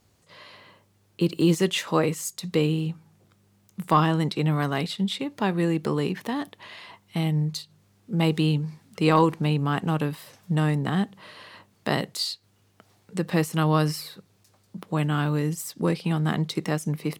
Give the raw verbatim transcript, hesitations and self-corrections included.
It is a choice to be violent in a relationship. I really believe that. And maybe the old me might not have known that, but the person I was when I was working on that in two thousand fifteen